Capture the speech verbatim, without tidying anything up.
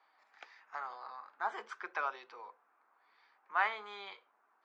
あのなぜ作ったかというと、前に